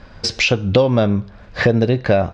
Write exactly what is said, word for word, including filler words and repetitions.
Przed domem Henryka